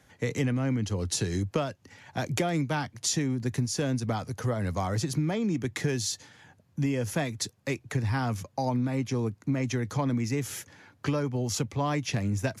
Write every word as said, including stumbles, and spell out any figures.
in a moment or two. But uh, going back to the concerns about the coronavirus, it's mainly because the effect it could have on major major economies if global supply chains that